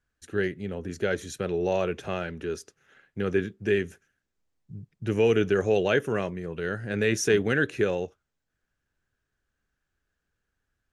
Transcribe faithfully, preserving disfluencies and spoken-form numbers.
It's great. You know, these guys who spend a lot of time just, you know, they, they've devoted their whole life around mule deer, and they say winter kill